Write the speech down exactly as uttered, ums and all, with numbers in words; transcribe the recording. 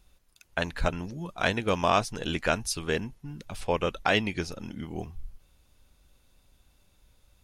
Ein Kanu einigermaßen elegant zu wenden, erfordert einiges an Übung.